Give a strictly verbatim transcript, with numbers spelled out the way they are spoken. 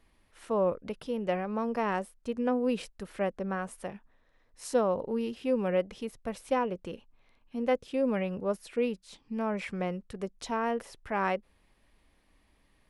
For the kinder among us did not wish to fret the master, so we humored his partiality, and that humoring was rich nourishment to the child's pride.